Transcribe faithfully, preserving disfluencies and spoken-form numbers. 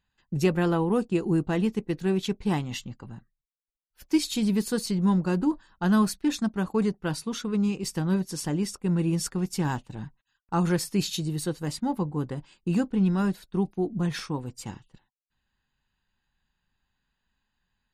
где брала уроки у Ипполита Петровича Прянишникова. В тысяча девятьсот седьмом году она успешно проходит прослушивание и становится солисткой Мариинского театра, а уже с тысяча девятьсот восьмого года ее принимают в труппу Большого театра.